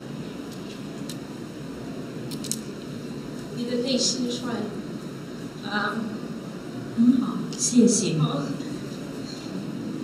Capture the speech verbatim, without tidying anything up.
你的内蟋蟀，啊，很好，谢谢。好